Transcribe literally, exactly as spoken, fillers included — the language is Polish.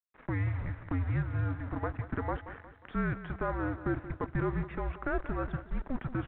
Twojej jeden z informacji, które masz, czy czytamy w wersji papierowej książkę, czy na czytniku, czy też